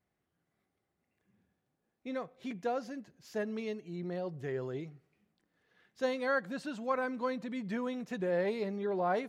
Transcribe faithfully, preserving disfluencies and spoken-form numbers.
You know, he doesn't send me an email daily saying, Eric, this is what I'm going to be doing today in your life.